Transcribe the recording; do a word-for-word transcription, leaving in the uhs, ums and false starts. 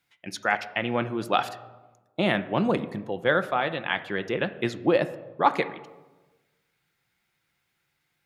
and scratch anyone who is left. And one way you can pull verified and accurate data is with Rocket Reach.